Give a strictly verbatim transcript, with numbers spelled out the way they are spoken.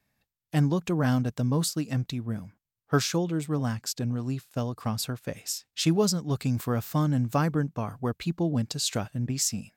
and looked around at the mostly empty room. Her shoulders relaxed and relief fell across her face. She wasn't looking for a fun and vibrant bar where people went to strut and be seen.